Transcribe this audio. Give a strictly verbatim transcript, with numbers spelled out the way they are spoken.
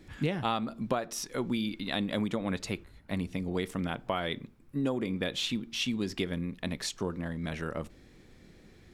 Yeah. Um, but we and, and we don't want to take anything away from that by noting that she she was given an extraordinary measure of